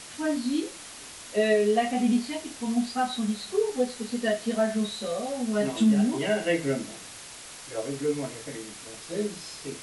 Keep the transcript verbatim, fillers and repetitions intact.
choisi euh, l'académicien qui prononcera son discours, ou est-ce que c'est un tirage au sort, ou un tour? Il y a un règlement. Le règlement de l'Académie française, c'est